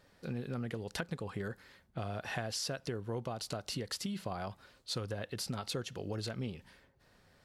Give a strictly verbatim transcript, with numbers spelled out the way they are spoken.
and I'm going to get a little technical here, uh, has set their robots.txt file so that it's not searchable. What does that mean?